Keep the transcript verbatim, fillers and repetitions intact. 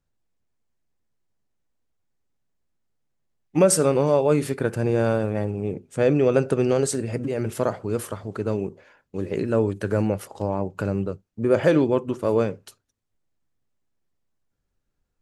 مثلا اه واي فكرة تانية يعني، فاهمني؟ ولا انت من النوع الناس اللي بيحب يعمل فرح ويفرح وكده و- والعيلة والتجمع في قاعة والكلام ده بيبقى حلو برضه في اوقات.